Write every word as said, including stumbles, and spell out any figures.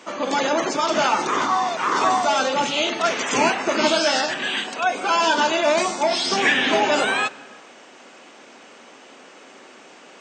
この前破ってしまうのか。さあ出まし、おっとくださいね。さあ投げよう。おっとどうなる。